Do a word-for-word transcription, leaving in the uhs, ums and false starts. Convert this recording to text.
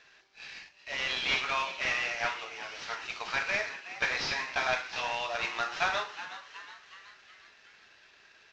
El libro es de autoría de Francisco Ferrer, presenta el actor David Manzano.